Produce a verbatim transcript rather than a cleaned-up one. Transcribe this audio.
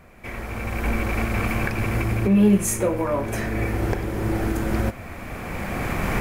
means the world.